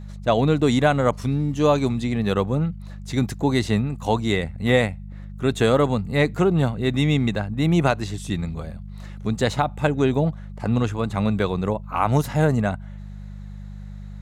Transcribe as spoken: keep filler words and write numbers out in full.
자, 오늘도 일하느라 분주하게 움직이는 여러분, 지금 듣고 계신 거기에, 예, 그렇죠, 여러분. 예, 그럼요. 예, 님입니다. 님이 받으실 수 있는 거예요. 문자 샵 팔구일공, 단문 오십 원, 장문 백 원으로 아무 사연이나